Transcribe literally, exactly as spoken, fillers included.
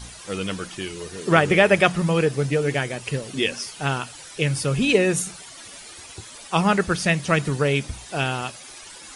or the number two. Or, right, the guy that got promoted when the other guy got killed. Yes. Uh, and so he is one hundred percent trying to rape uh,